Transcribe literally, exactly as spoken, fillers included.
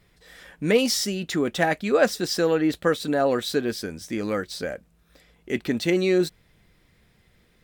may see to attack U S facilities, personnel, or citizens, the alert said. It continues,